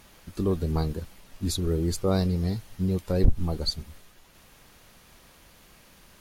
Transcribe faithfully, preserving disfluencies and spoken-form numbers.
Títulos de manga y su revista de anime New Type Magazine.